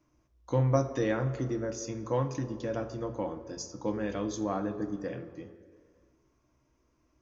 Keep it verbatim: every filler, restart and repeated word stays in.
Combatté anche diversi incontri dichiarati no contest, come era usuale per i tempi.